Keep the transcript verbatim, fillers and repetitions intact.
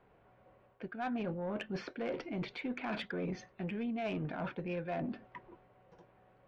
The Grammy Award was split into two categories and renamed after the event.